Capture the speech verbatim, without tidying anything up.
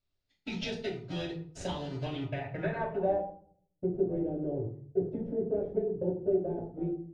He's just a good, solid running back. And then after that, it's the great unknown. The two true freshmen both played last week.